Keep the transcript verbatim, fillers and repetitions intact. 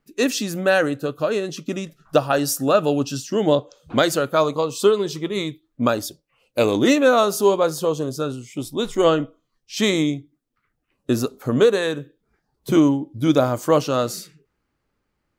if she's married to a kohen, she could eat the highest level, which is truma, meiser akali kodesh. Certainly, she could eat meiser. She is permitted to do the hafrashas